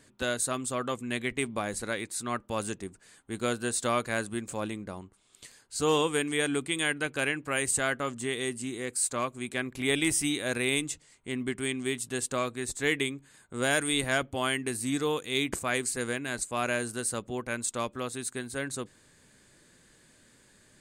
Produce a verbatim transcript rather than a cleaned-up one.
the, some sort of negative bias, right? It's not positive because the stock has been falling down. So when we are looking at the current price chart of J A G X stock, we can clearly see a range in between which the stock is trading, where we have zero point zero eight five seven as far as the support and stop loss is concerned. So